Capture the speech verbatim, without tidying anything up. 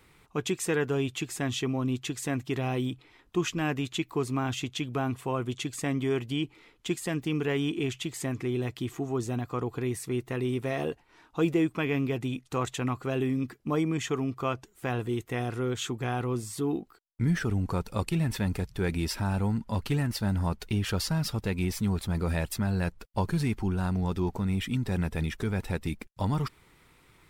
A csíkszeredai, csíkszentsimoni, csíkszentkirályi, tusnádi, csíkkozmási, csíkbánkfalvi, csíkszentgyörgyi, csíkszentimrei és csíkszentléleki fúvózenekarok részvételével. Ha idejük megengedi, tartsanak velünk, mai műsorunkat felvételről sugározzuk. Műsorunkat a kilencvenkettő egész három, a kilencvenhat és a száz hat egész nyolc megahertz mellett a középhullámú adókon és interneten is követhetik a Maros